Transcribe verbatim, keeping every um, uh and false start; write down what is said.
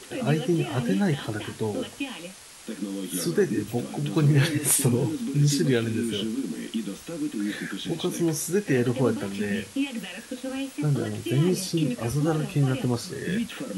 相手に当てないからだけど、素手でボッコボコになるやつとに種類あるんですよ。僕はその素手でやる方やったんで、なんであの全身あざだらけになってまして、